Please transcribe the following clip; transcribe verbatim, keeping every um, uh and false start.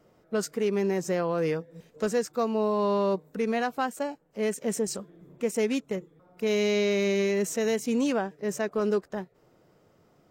los crímenes de odio. Entonces, como primera fase es, es eso, que se evite, que se desinhiba esa conducta.